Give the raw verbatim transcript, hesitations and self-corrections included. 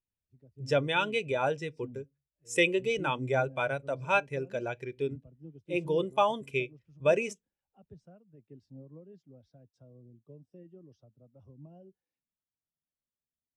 जम्यांगे ग्याल जे put Sengge Namgyal पारां तबाह थियल कलाकृतियुनि ऐं गोनपाउनि खे वरी